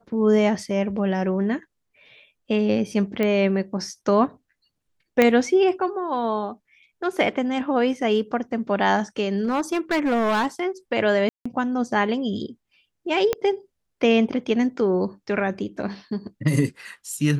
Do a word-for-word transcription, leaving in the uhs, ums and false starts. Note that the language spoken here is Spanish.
pude hacer volar una. Eh, siempre me costó, pero sí es como, no sé, tener hobbies ahí por temporadas que no siempre lo haces, pero de vez en cuando salen y, y ahí te, te entretienen tu, tu ratito. Sí, es